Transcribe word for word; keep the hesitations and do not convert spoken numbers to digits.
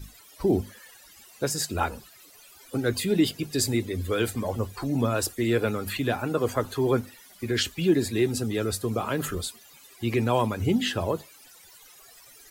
Puh, das ist lang. Und natürlich gibt es neben den Wölfen auch noch Pumas, Bären und viele andere Faktoren, die das Spiel des Lebens im Yellowstone beeinflussen. Je genauer man hinschaut,